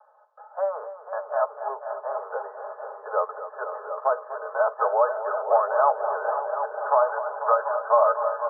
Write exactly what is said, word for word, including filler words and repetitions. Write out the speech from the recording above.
pain and absolute pain that he, you know, that he's just touching, and after a while you get worn out with it, trying to drive your car.